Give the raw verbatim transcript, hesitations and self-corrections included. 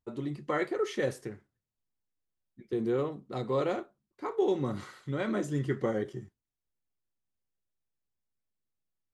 do Linkin Park era o Chester, entendeu? Agora acabou, mano. Não é mais Linkin Park.